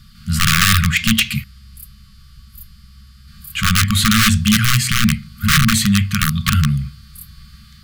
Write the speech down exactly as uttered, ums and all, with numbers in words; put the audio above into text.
Zdá se ruštičky. Člověku se na ně zbíhají sliny, rád by si některé dotrhnul.